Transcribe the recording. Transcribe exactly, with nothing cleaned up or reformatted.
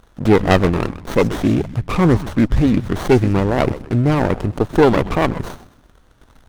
Dear Avalon, said she, I promised to repay you for saving my life, and now I can fulfill my promise.